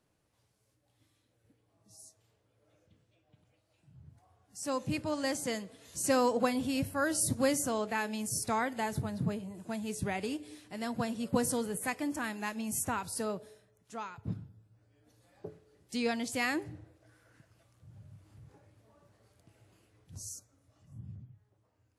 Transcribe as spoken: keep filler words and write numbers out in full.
So people listen. So when he first whistle, that means start. That's when, when when he's ready. And then when he whistles the second time, that means stop. So drop. Do you understand?